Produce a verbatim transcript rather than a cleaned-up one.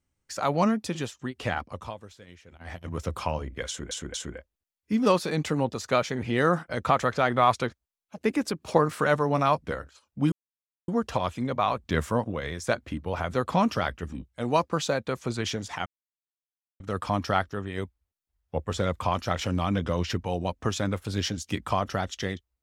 So I wanted to just recap a conversation I had with a colleague yesterday. Even though it's an internal discussion here at Contract Diagnostics, I think it's important for everyone out there. We were talking about different ways that people have their contract review and what percent of physicians have their contract review, what percent of contracts are non-negotiable, what percent of physicians get contracts changed.